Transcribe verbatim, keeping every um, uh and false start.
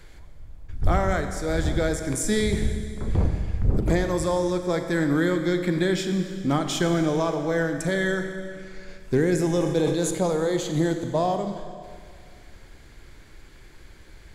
All right, so as you guys can see, the panels all look like they're in real good condition, not showing a lot of wear and tear. There is a little bit of discoloration here at the bottom.